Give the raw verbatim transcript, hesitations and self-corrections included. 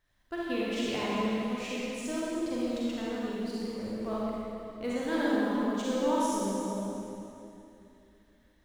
But here, she added, for she had still continued to turn the leaves of the great book, is another line which you have also overlooked.